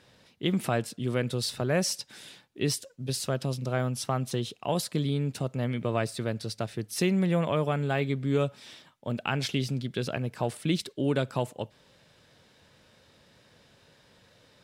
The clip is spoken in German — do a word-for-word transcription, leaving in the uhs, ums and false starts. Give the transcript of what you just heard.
ebenfalls Juventus verlässt, ist bis zweitausenddreiundzwanzig ausgeliehen. Tottenham überweist Juventus dafür zehn Millionen Euro an Leihgebühr und anschließend gibt es eine Kaufpflicht oder Kaufoption.